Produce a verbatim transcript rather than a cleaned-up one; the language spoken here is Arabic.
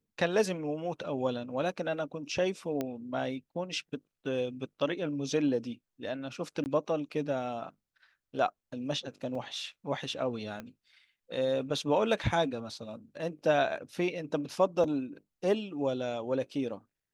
كان لازم يموت أولا، ولكن أنا كنت شايفه ما يكونش بت... بالطريقة المذلة دي، لأن شفت البطل كده. لا، المشهد كان وحش وحش قوي يعني. آه، بس بقول لك حاجة، مثلا أنت في أنت بتفضل ال ولا ولا كيرا؟